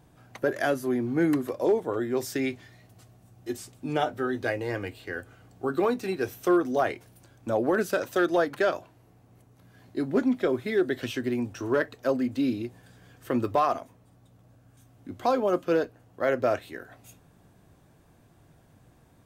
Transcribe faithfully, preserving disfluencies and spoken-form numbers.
But as we move over, you'll see it's not very dynamic here. We're going to need a third light. Now, where does that third light go? It wouldn't go here because you're getting direct L E D from the bottom. You probably want to put it right about here.